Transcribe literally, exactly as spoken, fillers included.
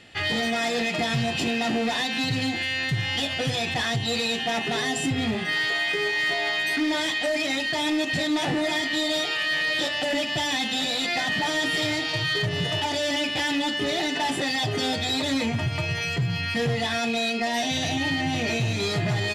Umairta mukina huagiri Iuleta giri kapasmi Ma uleta mukina huagiri Iuleta giri kapasmi Areleta mukina dasrat giri Rame gaye